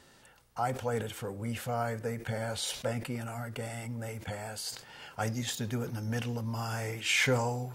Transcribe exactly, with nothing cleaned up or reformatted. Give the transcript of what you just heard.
I played it for We Five, they passed. Spanky and Our Gang, they passed. I used to do it in the middle of my show,